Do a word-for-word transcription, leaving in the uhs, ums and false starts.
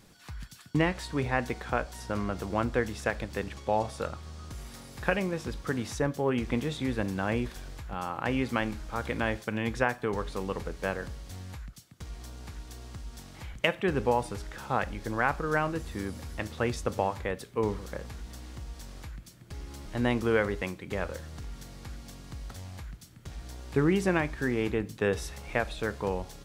Next, we had to cut some of the one thirty-second inch balsa. Cutting this is pretty simple. You can just use a knife. Uh, I use my pocket knife, but an X-Acto works a little bit better. After the balsa is cut, you can wrap it around the tube and place the bulkheads over it, and then glue everything together. The reason I created this half circle